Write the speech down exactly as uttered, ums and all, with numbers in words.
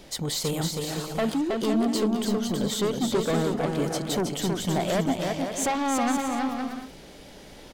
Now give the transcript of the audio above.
Museum. Og lige inden to tusind og sytten, det går jo til to tusind og atten, så